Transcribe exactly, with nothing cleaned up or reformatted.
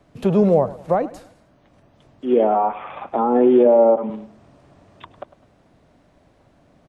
to do more, right? Yeah, I um,